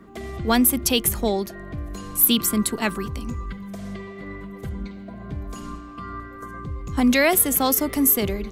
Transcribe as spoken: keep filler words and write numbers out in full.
once it takes hold, seeps into everything. Honduras is also considered